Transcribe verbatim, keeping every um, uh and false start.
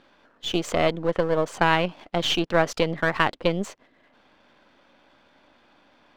she said with a little sigh as she thrust in her hat pins.